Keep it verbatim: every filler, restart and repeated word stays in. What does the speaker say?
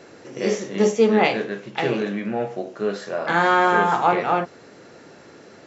yes it the the the teacher will be more focused lah so she can